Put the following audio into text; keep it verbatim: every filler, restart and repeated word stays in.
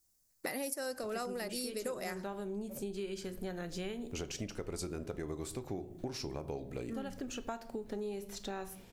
Bạn hay chơi cầu lông là đi với đội à? Nic nie dzieje się z dnia na dzień. Rzeczniczka prezydenta Białegostoku Urszula Bowlej. Ale w tym przypadku to nie jest czas